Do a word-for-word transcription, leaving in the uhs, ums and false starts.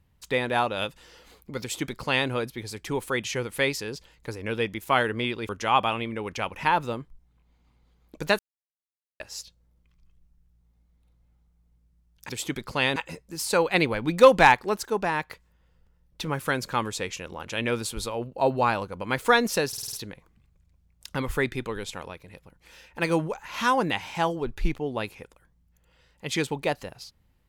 stand out of with their stupid Klan hoods because they're too afraid to show their faces because they know they'd be fired immediately for a job. I don't even know what job would have them. But that's best. Their stupid Klan. So anyway, we go back. Let's go back to my friend's conversation at lunch. I know this was a, a while ago, but my friend says to me, I'm afraid people are going to start liking Hitler. And I go, how in the hell would people like Hitler? And she goes, well, get this.